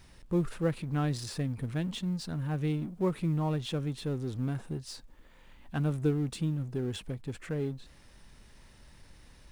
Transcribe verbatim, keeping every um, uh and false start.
Both recognize the same conventions and have a working knowledge of each other's methods and of the routine of their respective trades.